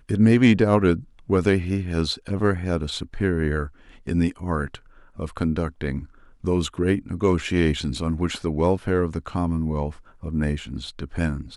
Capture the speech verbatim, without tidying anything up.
It may be doubted whether he has ever had a superior in the art of conducting those great negotiations on which the welfare of the Commonwealth of Nations depends.